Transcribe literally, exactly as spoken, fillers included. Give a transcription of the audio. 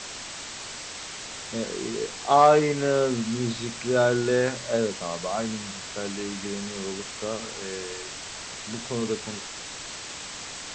Eee, aynı müziklerle Evet abi, aynı müziklerle ilgileniyor olup da, eee, bu konuda konuş